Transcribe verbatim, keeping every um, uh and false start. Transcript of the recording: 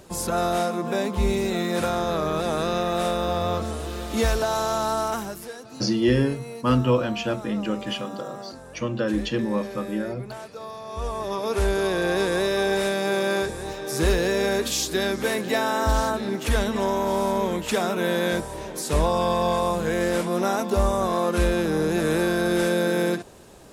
سر بگیرم یه لحظه قضیه من را امشب به اینجا کشانده است، چون دریچه موفقیت زشته بگن که نوکرت صاحب نداره.